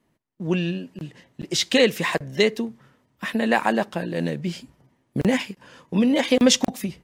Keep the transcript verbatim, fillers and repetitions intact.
والإشكال في حد ذاته احنا لا علاقة لنا به من ناحية، ومن ناحية مشكوك فيه.